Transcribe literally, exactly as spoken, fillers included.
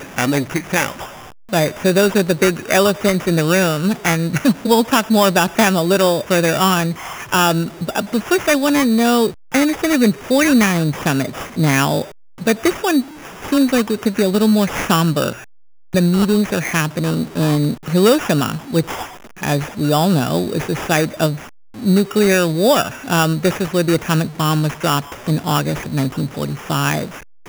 and then kicked out. Right, so those are the big elephants in the room, and we'll talk more about them a little further on. Um, but, but first I want to know, I understand there have been forty-nine summits now, but this one seems like it could be a little more somber. The meetings are happening in Hiroshima, which, as we all know, is the site of nuclear war. Um, this is where the atomic bomb was dropped in August of nineteen forty-five.